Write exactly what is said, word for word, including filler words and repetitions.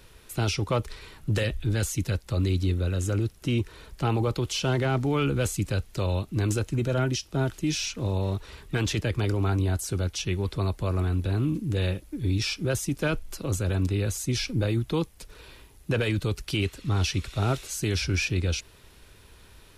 de veszített a négy évvel ezelőtti támogatottságából, veszített a Nemzeti Liberális Párt is, a Mentsétek meg Romániát szövetség ott van a parlamentben, de ő is veszített, az er em dé es is bejutott, de bejutott két másik párt, szélsőséges